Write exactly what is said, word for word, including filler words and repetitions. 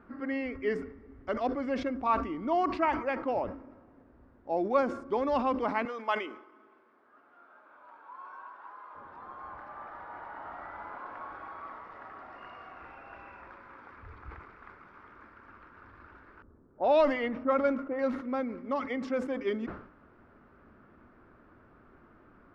company is an opposition party, no track record, or worse, don't know how to handle money. Or the insurance salesman not interested in you.